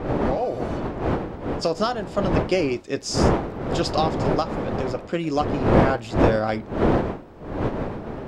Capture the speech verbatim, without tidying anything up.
Oh. So it's not in front of the gate, it's just off to the left of it. There's a pretty lucky badge there. I